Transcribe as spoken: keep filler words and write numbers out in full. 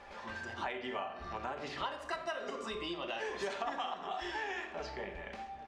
入りはもう何にしろあれ使ったら嘘ついていいまである。確かにね。